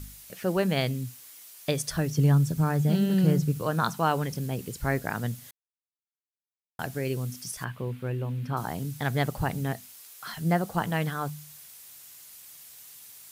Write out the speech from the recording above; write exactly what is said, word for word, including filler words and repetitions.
for women, it's totally unsurprising mm. because we've, and that's why I wanted to make this program, and I've really wanted to tackle for a long time, and I've never quite know, I've never quite known how